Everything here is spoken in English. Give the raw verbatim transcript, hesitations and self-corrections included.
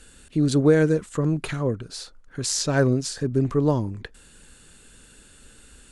He was aware that from cowardice her silence had been prolonged.